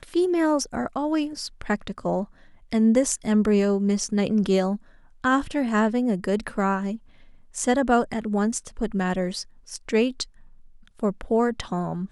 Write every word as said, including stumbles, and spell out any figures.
females are always practical, and this embryo Miss Nightingale, after having a good cry, set about at once to put matters straight for poor Tom.